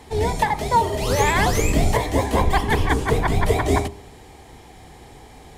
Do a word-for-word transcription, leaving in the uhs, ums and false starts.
Ayo tak tutup ya.